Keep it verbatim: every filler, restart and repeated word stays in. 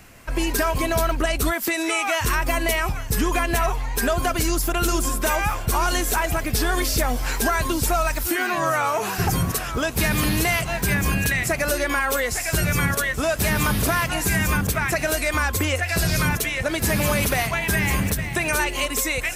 I be dunking on them Blake Griffin, nigga. I got now, you got no, no W's for the losers though. All this ice like a jury show, ride through slow like a funeral. Look at my neck, take a look at my wrist. Look at my pockets, take a look at my bitch. Let me take them way back, thinking like eighty-six.